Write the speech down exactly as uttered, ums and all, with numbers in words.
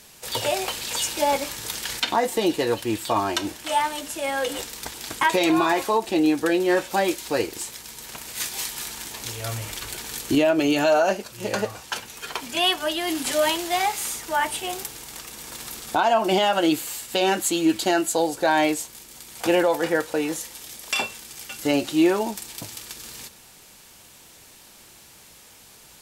It's good. I think it'll be fine. Yeah, me too. Okay, Michael, can you bring your plate, please? Yummy. Yummy, huh? Yeah. Dave, are you enjoying this, watching? I don't have any fancy utensils, guys. Get it over here, please. Thank you.